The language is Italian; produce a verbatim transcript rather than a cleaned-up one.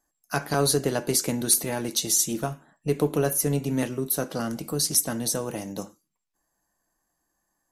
A causa della pesca industriale eccessiva, le popolazioni di merluzzo atlantico si stanno esaurendo.